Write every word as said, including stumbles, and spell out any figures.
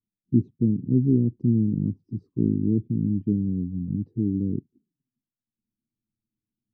He spent every afternoon after school working in journalism until late.